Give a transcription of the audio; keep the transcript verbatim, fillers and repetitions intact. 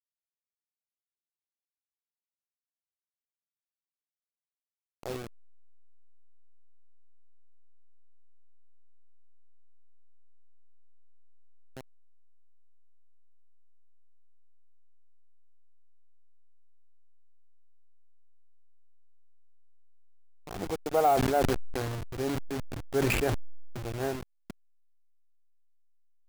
ايوه. انا كنت بلعب لعبة برنس بيرشا زمان.